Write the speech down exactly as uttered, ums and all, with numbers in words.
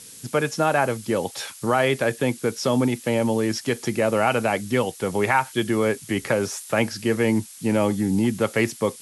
but it's not out of guilt, right? I think that so many families get together out of that guilt of we have to do it because Thanksgiving, you know, you need the Facebook